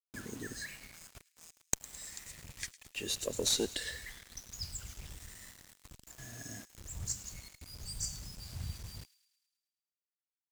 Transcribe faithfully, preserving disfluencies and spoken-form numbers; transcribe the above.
It is just opposite.